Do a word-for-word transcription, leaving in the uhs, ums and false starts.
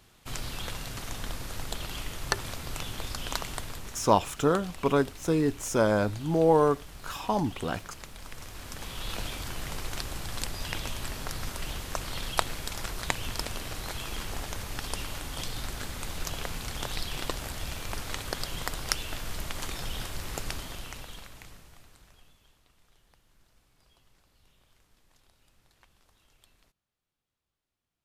Softer, but I'd say it's uh, more complex.